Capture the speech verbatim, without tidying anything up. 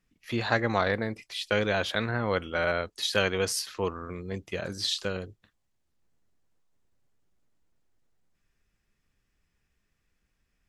في حاجة معينة انت بتشتغلي عشانها، ولا بتشتغلي بس فور ان انت عايزة تشتغلي؟